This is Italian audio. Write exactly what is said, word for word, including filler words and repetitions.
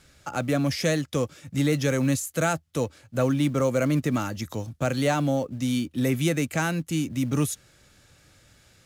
Abbiamo scelto di leggere un estratto da un libro veramente magico. Parliamo di Le vie dei canti di Bruce